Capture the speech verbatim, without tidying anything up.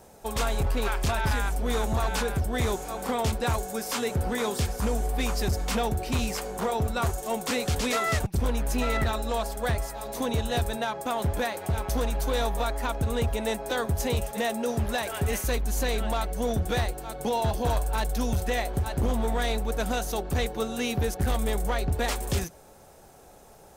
Lion King, my chips real, my whip real, chromed out with slick grills, new features, no keys, roll out on big wheels. twenty ten I lost racks, twenty eleven I bounced back, twenty twelve I copped the Lincoln, and thirteen that new lack. It's safe to say my groove back, ball hard, I do's that, boomerang with the hustle, paper leave is coming right back. It's